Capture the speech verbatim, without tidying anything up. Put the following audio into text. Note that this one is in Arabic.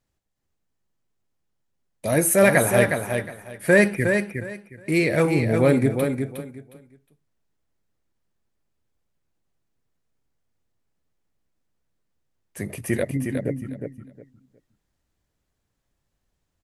طيب عايز اسالك على حاجه. فاكر ايه اول موبايل جبته؟ كتير قوي.